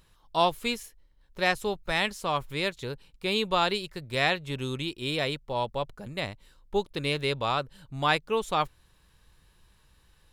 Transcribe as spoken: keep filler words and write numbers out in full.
office त्रै सौ पैंह्ट software च केईं बारी इक गैर-जरूरी एआई पॉपअप कन्नै भुगतने दे बाद माइक्रोसाफ्ट